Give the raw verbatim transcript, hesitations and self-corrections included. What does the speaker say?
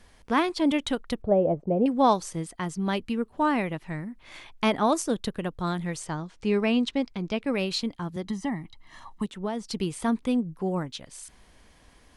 Blanche undertook to play as many waltzes as might be required of her, and also took it upon herself the arrangement and decoration of the dessert, which was to be something gorgeous.